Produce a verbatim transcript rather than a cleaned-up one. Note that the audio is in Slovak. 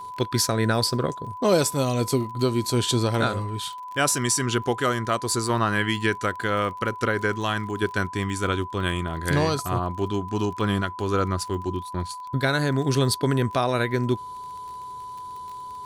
podpísali na osem rokov. No jasné, ale to, kto ví, co ešte zahrajú, víš. Ja si myslím, že pokiaľ im táto sezóna nevyjde, tak pred trade deadline bude ten tým vyzerať úplne inak, hej. No, a budú, budú úplne inak pozerať na svoju budúcnosť. K Anaheim už len spomeniem Paula Regendu.